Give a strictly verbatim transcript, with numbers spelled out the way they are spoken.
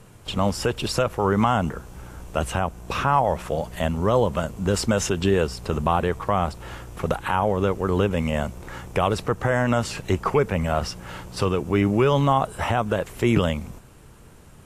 Don't set yourself a reminder. That's how powerful and relevant this message is to the body of Christ for the hour that we're living in. God is preparing us, equipping us, so that we will not have that feeling